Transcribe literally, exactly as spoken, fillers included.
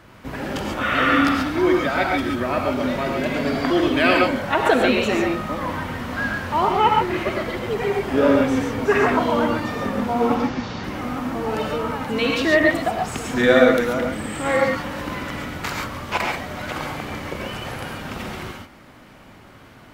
You knew exactly to grab him by the neck and then pull him down. That's amazing. All happy. Yes. Nature and its best. Yeah, exactly.